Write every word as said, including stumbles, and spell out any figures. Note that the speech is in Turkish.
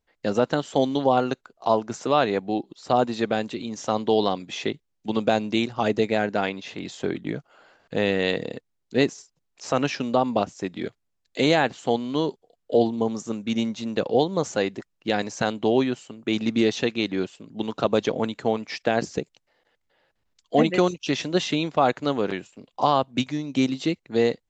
Ya zaten sonlu varlık algısı var ya, bu sadece bence insanda olan bir şey. Bunu ben değil, Heidegger de aynı şeyi söylüyor. Ee, ve s- sana şundan bahsediyor. Eğer sonlu olmamızın bilincinde olmasaydık, yani sen doğuyorsun, belli bir yaşa geliyorsun. Bunu kabaca on iki on üç dersek, Evet. on iki on üç yaşında şeyin farkına varıyorsun. Aa, bir gün gelecek ve